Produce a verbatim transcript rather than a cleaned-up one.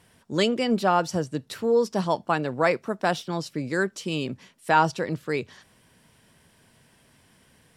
LinkedIn Jobs has the tools to help find the right professionals for your team faster and free.